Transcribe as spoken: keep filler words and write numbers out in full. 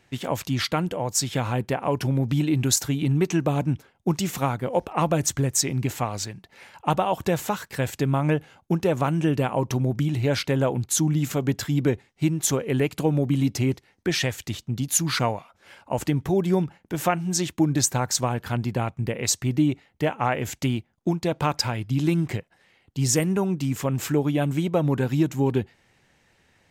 sich auf die Standortsicherheit der Automobilindustrie in Mittelbaden und die Frage, ob Arbeitsplätze in Gefahr sind. Aber auch der Fachkräftemangel und der Wandel der Automobilhersteller und Zulieferbetriebe hin zur Elektromobilität beschäftigten die Zuschauer. Auf dem Podium befanden sich Bundestagswahlkandidaten der S P D, der AfD und der Partei Die Linke. Die Sendung, die von Florian Weber moderiert wurde,